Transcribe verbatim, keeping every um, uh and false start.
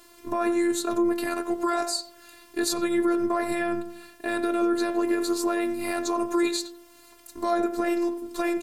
My use of a mechanical press is something you've written by hand, and another example he gives is laying hands on a priest by the plain, plain